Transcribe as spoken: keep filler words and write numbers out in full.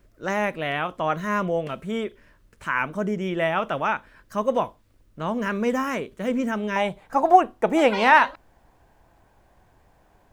แรกแล้วตอนห้าโมงอ่ะพี่ถามเขาดีๆแล้วแต่ว่าเขาก็บอกน้องงานไม่ได้จะให้พี่ทำไงเขาก็พูดกับพี่อย่างเงี้ย